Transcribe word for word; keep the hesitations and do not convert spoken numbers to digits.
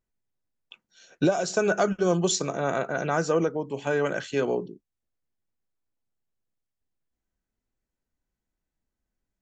لا استنى قبل ما نبص، انا انا أنا عايز اقول لك برضه حاجه وانا اخيره برضه.